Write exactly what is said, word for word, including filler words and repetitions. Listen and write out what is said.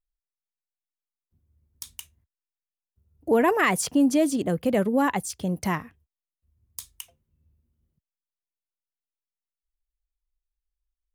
ƙorama a cikin jeji ɗauke da ruwa a cikinta.